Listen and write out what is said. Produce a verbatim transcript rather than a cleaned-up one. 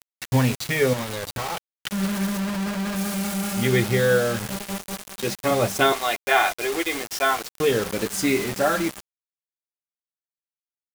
twenty-two on the top, you would hear just kind of a sound like that, but it wouldn't even sound as clear. But it's see, it's already